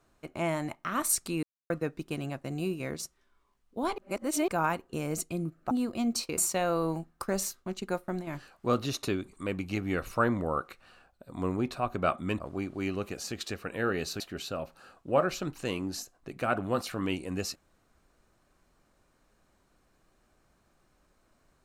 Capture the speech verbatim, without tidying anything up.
and ask you for the beginning of the New Year's, what this God is inviting you into. So, Chris, why don't you go from there? Well, just to maybe give you a framework, when we talk about mental, we, we look at six different areas. So ask yourself, what are some things that God wants from me in this